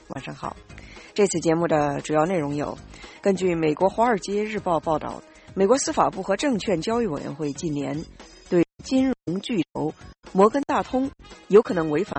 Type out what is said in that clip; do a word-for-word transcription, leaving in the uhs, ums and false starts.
晚上好。这次节目的主要内容有：根据美国《华尔街日报》报道，美国司法部和证券交易委员会近年对金融巨头摩根大通有可能违反